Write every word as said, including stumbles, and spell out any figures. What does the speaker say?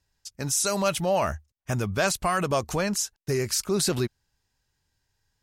and so much more. And the best part about Quince, they exclusively